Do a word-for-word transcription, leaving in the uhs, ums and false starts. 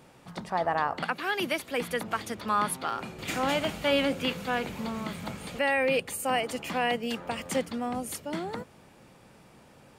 have to try that out. Apparently this place does battered Mars bar. Try the famous deep fried Mars bar. Very excited to try the battered Mars bar.